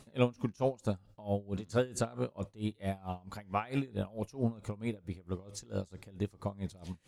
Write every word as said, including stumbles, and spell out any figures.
eller undskyld, torsdag, og det er tredje etape, og det er omkring Vejle, det er over to hundrede kilometer, vi kan vel godt tillade os at kalde det for kongeetappen.